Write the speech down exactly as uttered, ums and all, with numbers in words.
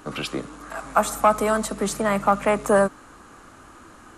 në Prishtinë? Është fati jonë që Prishtina i ka kretë